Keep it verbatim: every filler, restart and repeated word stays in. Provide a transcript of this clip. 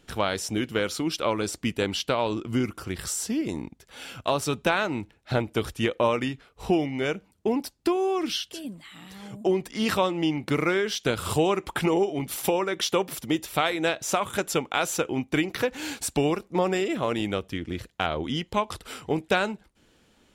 Ich weiss nicht, wer sonst alles bei dem Stall wirklich sind. Also dann haben doch die alle Hunger und Durst. Genau. Und ich habe meinen grössten Korb genommen und voll gestopft mit feinen Sachen zum Essen und Trinken. Das Portemonnaie habe ich natürlich auch eingepackt. Und dann